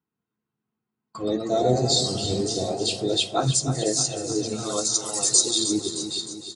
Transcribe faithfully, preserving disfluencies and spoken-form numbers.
Coletar as ações realizadas pelas partes interessadas em relação a essas dívidas.